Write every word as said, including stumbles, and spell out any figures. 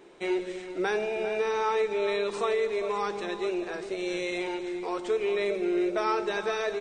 مناع للخير معتد أثيم عتل بعد ذلك